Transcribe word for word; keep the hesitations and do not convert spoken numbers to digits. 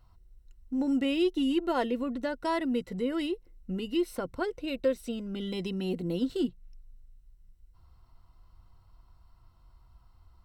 मुंबई गी बालीवुड दा घर मिथदे होई मिगी सफल थिएटर सीन मिलने दी मेद नेईं ही।